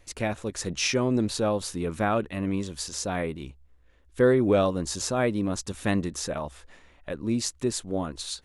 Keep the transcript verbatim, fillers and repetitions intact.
Catholics had shown themselves the avowed enemies of society. Very well, then society must defend itself, at least this once.